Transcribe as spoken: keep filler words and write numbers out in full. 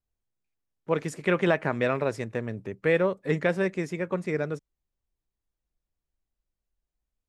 Porque es que creo que la cambiaron recientemente. Pero en caso de que siga considerando